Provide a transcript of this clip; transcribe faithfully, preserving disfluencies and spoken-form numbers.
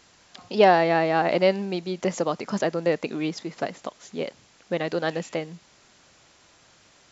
yeah yeah yeah and then maybe that's about it cause I don't dare to take risk with like stocks yet when I don't understand